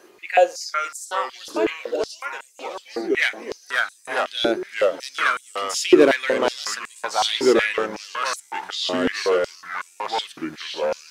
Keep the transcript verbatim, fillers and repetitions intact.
Because, because it's not what's funny. Yeah, yeah. And, uh, yeah. and, you know, you can see that I learned my lesson because I said, because I said,